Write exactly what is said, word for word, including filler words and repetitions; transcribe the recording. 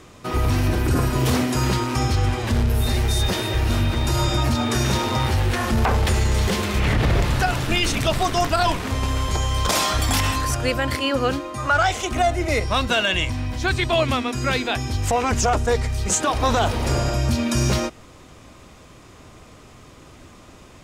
Dal, plis, i goffo dod lawr! Sgrifen chi yw hwn? Mae rai chi gredu fi! Pan ddylen ni? Sut i bod mam yn breifat? Ffôn o'r traffic, i stopo fe!